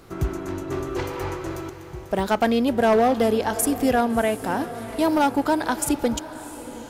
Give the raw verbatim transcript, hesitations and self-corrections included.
Penangkapan ini berawal dari aksi viral mereka yang melakukan aksi pencurian